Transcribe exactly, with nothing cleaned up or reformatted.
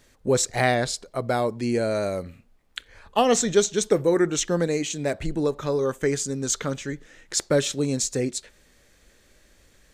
was asked about the, uh, honestly, just, just the voter discrimination that people of color are facing in this country, especially in states